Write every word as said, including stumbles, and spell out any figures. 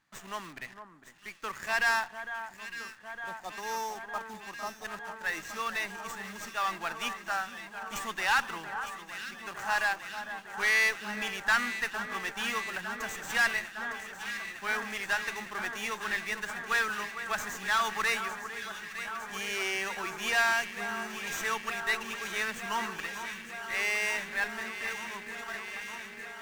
su nombre. Víctor Jara rescató parte importante de nuestras tradiciones, hizo música vanguardista, hizo teatro. Víctor Jara fue un militante comprometido con las luchas sociales, fue un militante comprometido con el bien de su pueblo, fue asesinado por ello. Y hoy día que un liceo politécnico lleve su nombre es realmente un orgullo para